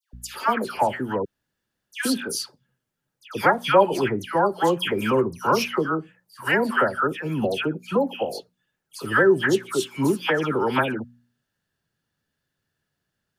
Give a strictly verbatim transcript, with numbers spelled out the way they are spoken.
Thomas Coffee wrote, Massachusetts. The black velvet was a dark roast made of burnt sugar, graham cracker, and malted milk balls. It was a very rich but smooth flavor that reminded